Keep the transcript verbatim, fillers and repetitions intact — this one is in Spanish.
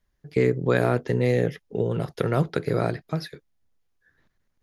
que pueda tener un astronauta que va al espacio.